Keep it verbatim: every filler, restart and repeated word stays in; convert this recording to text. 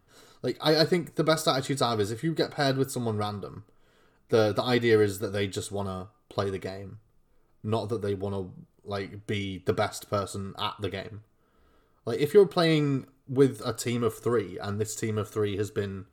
Like, I, I think the best attitude to have is if you get paired with someone random, the the idea is that they just want to play the game, not that they want to, like, be the best person at the game. Like, if you're playing with a team of three, and this team of three has been